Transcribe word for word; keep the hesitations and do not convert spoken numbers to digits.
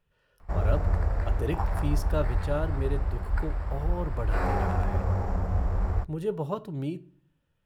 और अब अतिरिक्त फीस का विचार मेरे दुख को और बढ़ा दे रहा है। मुझे बहुत उम्मीद